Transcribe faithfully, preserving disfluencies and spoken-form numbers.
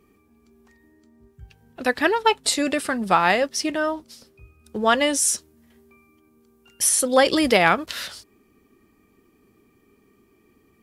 they're kind of like two different vibes, you know? One is slightly damp,